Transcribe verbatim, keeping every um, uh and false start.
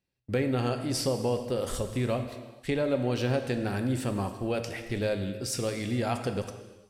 بينها إصابات خطيرة خلال مواجهات عنيفة مع قوات الاحتلال الإسرائيلي عقب